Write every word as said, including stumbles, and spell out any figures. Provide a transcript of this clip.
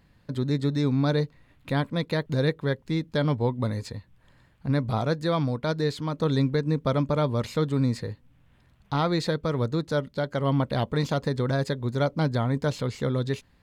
જુદી જુદી ઉંમરે ક્યાંક ને ક્યાંક દરેક વ્યક્તિ તેનો ભોગ બને છે અને ભારત જેવા મોટા દેશમાં તો લિંગભેદની પરંપરા વર્ષો જૂની છે. આ વિષય પર વધુ ચર્ચા કરવા માટે આપણી સાથે જોડાયા છે ગુજરાતના જાણીતા સોશિયોલોજિસ્ટ